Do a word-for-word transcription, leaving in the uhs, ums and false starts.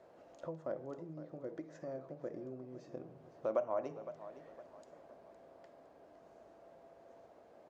Không phải Walt Disney, không phải Pixar, không phải Illumination. Rồi bạn hỏi đi.